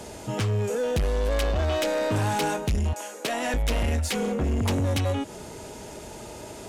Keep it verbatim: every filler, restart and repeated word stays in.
Happy birthday to me.